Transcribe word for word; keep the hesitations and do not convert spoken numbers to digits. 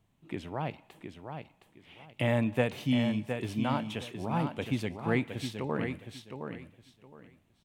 is right, is right, is right. And that he and that is he not just right, not but just he's a great right, historian. He's a great historian.